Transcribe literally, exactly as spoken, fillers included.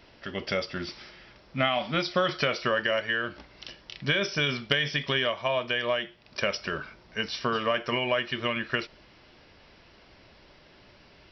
electrical testers. Now this first tester I got here, this is basically a holiday light tester. It's for like the little lights you put on your Christmas